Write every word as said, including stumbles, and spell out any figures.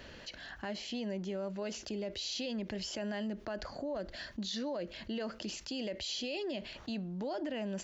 Афина, деловой стиль общения, профессиональный подход. Джой, легкий стиль общения и бодрое настроение.